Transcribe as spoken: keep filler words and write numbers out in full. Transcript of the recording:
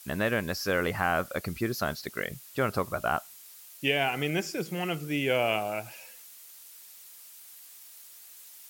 and they don't necessarily have a computer science degree. Do you want to talk about that? Yeah, I mean, this is one of the uh,